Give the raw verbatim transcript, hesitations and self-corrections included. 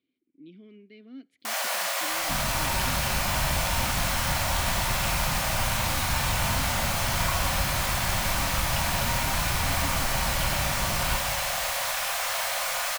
日本では付き合ってからしてない